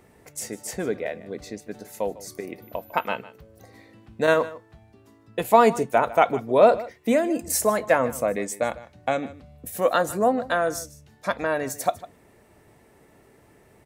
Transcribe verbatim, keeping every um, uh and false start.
to two again, which is the default speed of Pac-Man. Now, if I did that, that would work. The only slight downside is that um, for as long as Pac-Man is touch